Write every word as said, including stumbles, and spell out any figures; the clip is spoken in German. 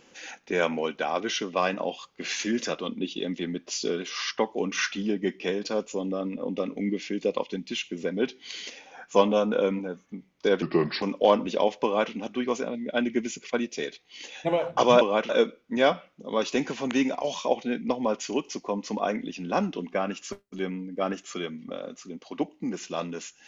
der moldawische Wein auch gefiltert und nicht irgendwie mit äh, Stock und Stiel gekeltert, sondern und dann ungefiltert auf den Tisch gesemmelt, sondern ähm, der wird Bitte. schon ordentlich aufbereitet und hat durchaus eine, eine gewisse Qualität. Aber, aber, äh, ja, aber ich denke von wegen auch, auch nochmal zurückzukommen zum eigentlichen Land und gar nicht zu dem, gar nicht zu dem, äh, zu den Produkten des Landes.